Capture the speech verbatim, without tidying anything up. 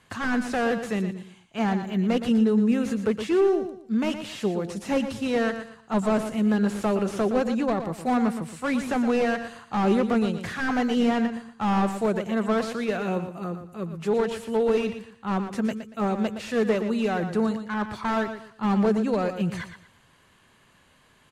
concerts and, and, and making new music, but you make sure to take care of us in Minnesota. So whether you are performing for free somewhere, uh, you're bringing Common in uh, for the anniversary of, of, of George Floyd, um, to make, uh, make sure that we are doing our part, um, whether you are in